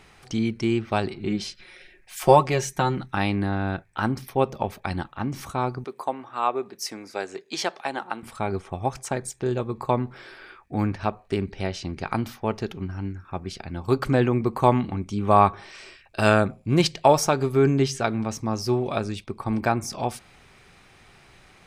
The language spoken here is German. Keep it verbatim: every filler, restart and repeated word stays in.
die Idee, weil ich vorgestern eine Antwort auf eine Anfrage bekommen habe, beziehungsweise ich habe eine Anfrage für Hochzeitsbilder bekommen und habe dem Pärchen geantwortet und dann habe ich eine Rückmeldung bekommen und die war äh, nicht außergewöhnlich, sagen wir es mal so. Also ich bekomme ganz oft